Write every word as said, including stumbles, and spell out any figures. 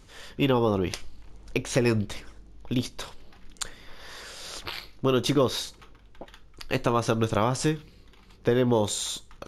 Y nos vamos a dormir. Excelente. Listo. Bueno, chicos, esta va a ser nuestra base. Tenemos